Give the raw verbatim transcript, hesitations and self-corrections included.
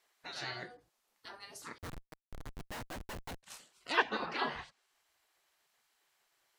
And then I'm gonna start.